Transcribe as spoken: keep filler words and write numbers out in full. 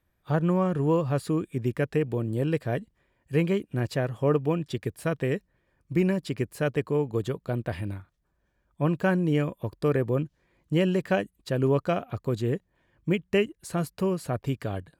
ᱟᱨ ᱱᱚᱣᱟ ᱨᱩᱣᱟᱹ ᱦᱟᱹᱥᱩ ᱤᱫᱤ ᱠᱟᱛᱮ ᱵᱚᱱ ᱧᱮᱞ ᱞᱮᱠᱷᱟᱱ ᱨᱮᱸᱜᱮᱡ ᱱᱟᱪᱟᱨ ᱦᱚᱲ ᱵᱚᱱ ᱪᱤᱠᱤᱛᱥᱟ ᱛᱮ ᱵᱤᱱᱟᱹ ᱪᱤᱠᱤᱛᱥᱟ ᱛᱮᱠᱚ ᱜᱚᱡᱚᱜ ᱠᱟᱱ ᱛᱟᱦᱮᱱᱟ ᱾ ᱚᱱᱠᱟᱱ ᱱᱤᱭᱟᱹ ᱚᱠᱛᱚ ᱨᱮᱵᱚᱱ ᱧᱮᱞ ᱞᱮᱠᱷᱟᱱ ᱪᱟᱹᱞᱩ ᱟᱠᱟᱜ ᱟᱠᱚ ᱡᱮ ᱢᱤᱫᱴᱮᱡ ᱥᱟᱥᱛᱷᱚ ᱥᱟᱛᱷᱤ ᱠᱟᱨᱰ